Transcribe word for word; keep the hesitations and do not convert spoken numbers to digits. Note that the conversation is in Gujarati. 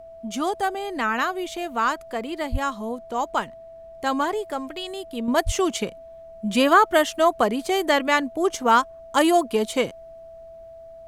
જો તમે નાણાં વિશે વાત કરી રહ્યા હોવ તો પણ, 'તમારી કંપનીની કિંમત શું છે?' જેવા પ્રશ્નો પરિચય દરમિયાન પૂછવા અયોગ્ય છે.